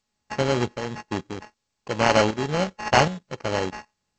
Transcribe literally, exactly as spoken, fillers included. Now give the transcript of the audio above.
Són de diferents tipus, com ara orina, sang o cabell.